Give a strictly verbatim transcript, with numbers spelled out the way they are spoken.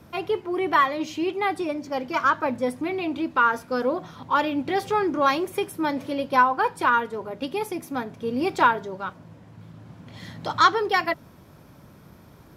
है कि पूरी बैलेंस शीट ना चेंज करके आप एडजस्टमेंट एंट्री पास करो और interest on drawing six month के लिए क्या होगा, चार्ज होगा। ठीक है, सिक्स मंथ के लिए चार्ज होगा। तो अब हम क्या करते